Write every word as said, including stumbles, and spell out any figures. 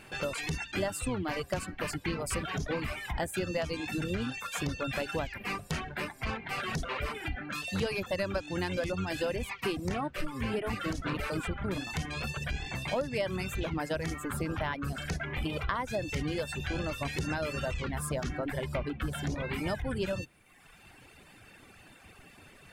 La suma de casos positivos en Jujuy asciende a veintiún mil cincuenta y cuatro. Y hoy estarán vacunando a los mayores que no pudieron cumplir con su turno. Hoy viernes, los mayores de sesenta años que hayan tenido su turno confirmado de vacunación contra el COVID diecinueve y no pudieron